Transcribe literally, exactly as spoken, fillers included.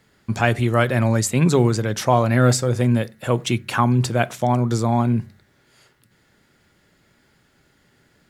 on paper you wrote down all these things, or was it a trial and error sort of thing that helped you come to that final design?